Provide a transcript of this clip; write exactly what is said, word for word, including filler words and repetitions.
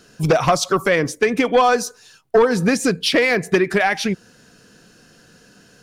that Husker fans think it was? Or is this a chance that it could actually